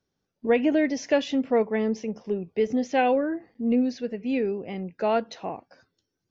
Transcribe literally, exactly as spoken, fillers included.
Regular discussion programs include Business Hour, News with a View, and God Talk.